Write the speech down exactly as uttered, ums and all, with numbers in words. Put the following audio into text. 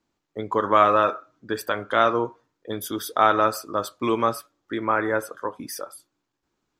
Encorvada, destacando en sus alas las plumas primarias rojizas.